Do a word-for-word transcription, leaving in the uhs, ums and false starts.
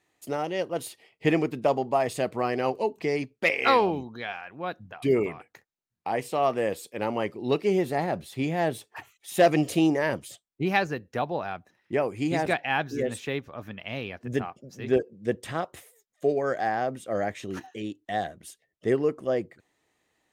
It's not it. Let's hit him with the double bicep rhino. Okay, bam. Oh, God. What the Dude, fuck? I saw this, and I'm like, look at his abs. He has seventeen abs. He has a double ab. Yo, he He's has, got abs in has, the shape of an A at the, the top. See? The, the top four abs are actually eight abs. They look like